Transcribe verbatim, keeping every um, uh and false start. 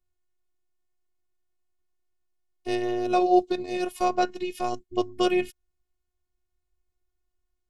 إيه لو اوبن اير فبدري فهتضطر